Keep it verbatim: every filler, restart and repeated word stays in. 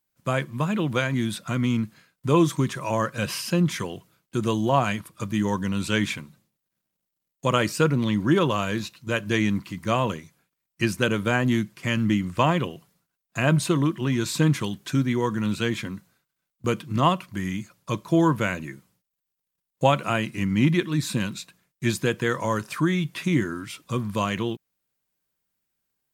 By vital values, I mean those which are essential to the life of the organization. What I suddenly realized that day in Kigali is that a value can be vital, absolutely essential to the organization, but not be a core value. What I immediately sensed is that there are three tiers of vital